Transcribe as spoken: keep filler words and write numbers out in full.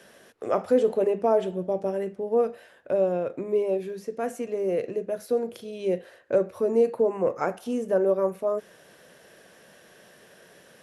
Après, je connais pas, je peux pas parler pour eux, heu, mais je sais pas si les les personnes qui, heu, prenaient comme acquises dans leur enfance